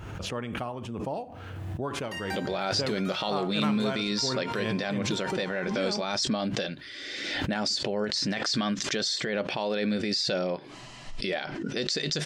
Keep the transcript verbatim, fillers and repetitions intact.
Starting college in the fall works out great. A blast so, doing the Halloween uh, movies like Breaking Down, which was our favorite out of those know. last month, and now sports next month, just straight up holiday movies. So yeah, it's it's a